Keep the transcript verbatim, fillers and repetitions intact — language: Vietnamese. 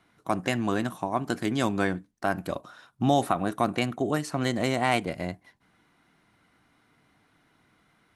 Content mới nó khó lắm, tôi thấy nhiều người toàn kiểu mô phỏng cái content cũ ấy xong lên a i để